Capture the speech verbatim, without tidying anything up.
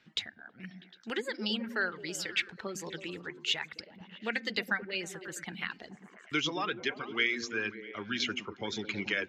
term. What does it mean for a research proposal to be rejected? What are the different ways that this can happen? There's a lot of different ways that a research proposal can get